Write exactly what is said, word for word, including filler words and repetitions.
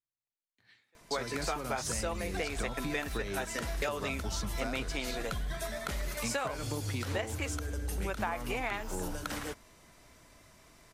Where so to talk about so many things that can benefit us in building and maintaining it. So, let's get with our guests.